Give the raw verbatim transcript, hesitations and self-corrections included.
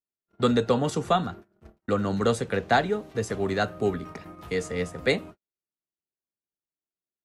donde tomó su fama, lo nombró secretario de Seguridad Pública, S S P,